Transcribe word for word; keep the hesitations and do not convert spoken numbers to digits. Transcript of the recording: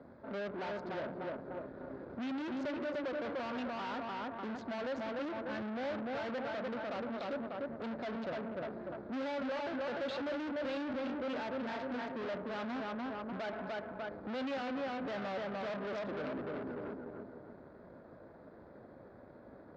wrote last year. We need centers for performing art in smaller cities and more private-public partnership in culture. We have a lot of professionally trained people at National School of Drama, but, but, but many of them are jobless today.